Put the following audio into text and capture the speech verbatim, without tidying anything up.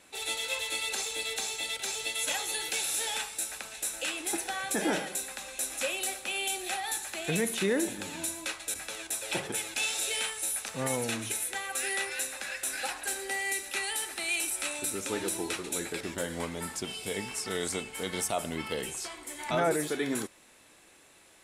Isn't it cute? Oh. Is this like a political, like they're comparing women to pigs, or is it they just happen to be pigs? No, they're fitting in the